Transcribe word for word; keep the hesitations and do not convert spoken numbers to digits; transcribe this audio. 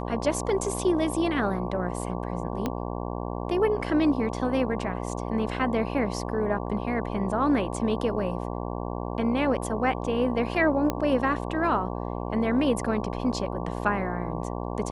"I've just been to see Lizzie and Ellen," Dora said presently. "They wouldn't come in here till they were dressed, and they've had their hair screwed up in hairpins all night to make it wave. And now it's a wet day, their hair won't wave after all, and their maid's going to pinch it with the fire irons. The